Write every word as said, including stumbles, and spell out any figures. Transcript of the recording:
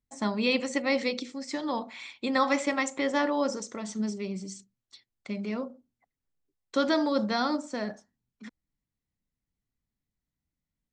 E aí você vai ver que funcionou. E não vai ser mais pesaroso as próximas vezes, entendeu? Toda mudança